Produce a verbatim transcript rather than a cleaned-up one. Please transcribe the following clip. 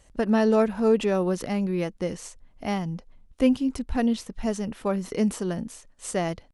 But my lord Hojo was angry at this, and, thinking to punish the peasant for his insolence, said,